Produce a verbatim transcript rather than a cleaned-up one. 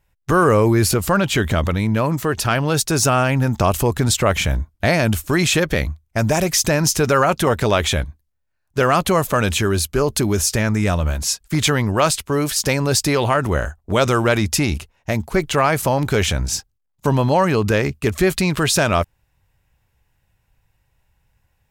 Burrow is a furniture company known for timeless design and thoughtful construction, and free shipping, and that extends to their outdoor collection. Their outdoor furniture is built to withstand the elements, featuring rust-proof stainless steel hardware, weather-ready teak, and quick-dry foam cushions. For Memorial Day, get fifteen percent off